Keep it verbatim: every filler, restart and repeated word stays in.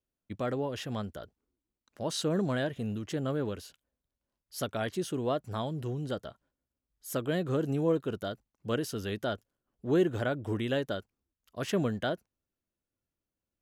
गुडीपाडवो अशें मानतात. हो सण म्हळ्यार हिंदूचें नवें वर्स. सकाळची सुरवात न्हावन धुवन जाता. सगळें घर निवळ करतात, बरें सजयतात, वयर घराक घुडी लायतात. अशें म्हणटात